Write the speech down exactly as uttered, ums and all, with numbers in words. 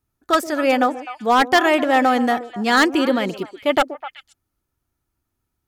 Coaster വേണോ water ride വേണോ എന്ന് ഞാൻ തീരുമാനിക്കും കേട്ടോ.